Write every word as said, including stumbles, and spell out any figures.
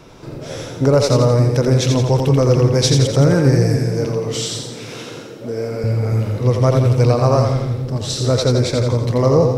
Gracias a la intervención oportuna de los vecinos también y de los, de los marinos de la nava, entonces gracias a Dios se ha controlado.